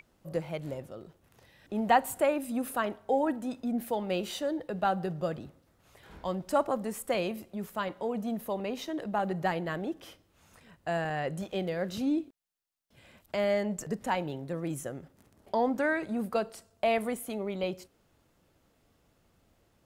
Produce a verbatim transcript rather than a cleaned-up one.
the head level. In that stave, you find all the information about the body. On top of the stave, you find all the information about the dynamic, uh, the energy, and the timing, the rhythm. Under, you've got everything related